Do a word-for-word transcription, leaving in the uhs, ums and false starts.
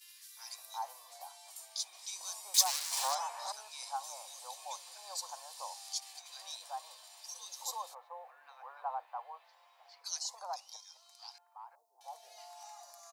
아닙니다. 김기환 전 민주당의 용모 통역을 하면서 김기환이 풀어져서 올라갔다고 생각하시죠? 말은 뭐라고